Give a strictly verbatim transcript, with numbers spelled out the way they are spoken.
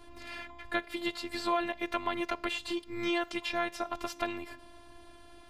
Как видите, визуально эта монета почти не отличается от остальных.